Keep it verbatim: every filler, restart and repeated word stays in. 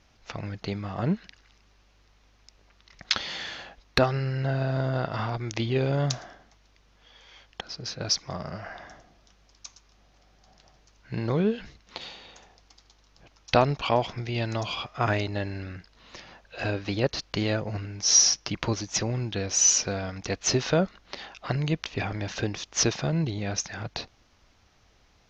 Fangen wir mit dem mal an. Dann äh, haben wir, das ist erstmal null. Dann brauchen wir noch einen äh, Wert, der uns die Position des, äh, der Ziffer angibt. Wir haben ja fünf Ziffern. Die erste hat